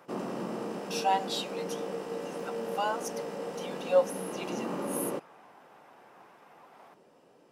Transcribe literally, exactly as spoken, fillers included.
Tranquility is the first duty of citizens.